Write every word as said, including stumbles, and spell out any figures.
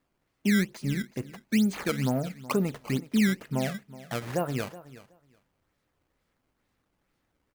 Unity est initialement connecté uniquement à Zarya.